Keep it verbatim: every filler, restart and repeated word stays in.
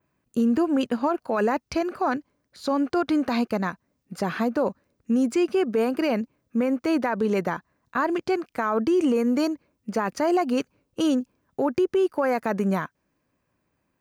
ᱤᱧ ᱫᱚ ᱢᱤᱫᱦᱚᱲ ᱠᱚᱞᱟᱨ ᱴᱷᱮᱱ ᱠᱷᱚᱱ ᱥᱚᱱᱛᱚᱨ ᱨᱤᱧ ᱛᱟᱦᱮᱸ ᱠᱟᱱᱟ ᱡᱟᱦᱟᱸᱭ ᱫᱚ ᱱᱤᱡᱮᱜᱮ ᱵᱮᱝᱠ ᱨᱮᱱ ᱢᱮᱱᱛᱮᱭ ᱫᱟᱹᱵᱤ ᱞᱮᱫᱟ ᱟᱨ ᱢᱤᱫᱴᱟᱝ ᱠᱟᱹᱣᱰᱤ ᱞᱮᱱᱫᱮᱱ ᱡᱟᱪᱟᱭ ᱞᱟᱹᱜᱤᱫ ᱤᱧ ᱳ ᱴᱤ ᱯᱤᱭ ᱠᱚᱭ ᱟᱠᱟᱫᱤᱧᱟ ᱾